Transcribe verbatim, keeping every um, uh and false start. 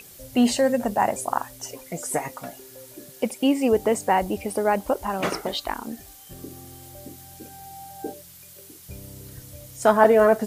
Be sure that the bed is locked. Exactly. It's easy with this bed because the red foot pedal is pushed down. So how do you want to